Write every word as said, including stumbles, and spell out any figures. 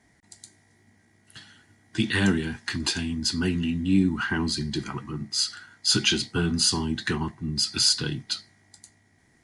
The area contains mainly new housing developments such as Burnside Gardens Estate.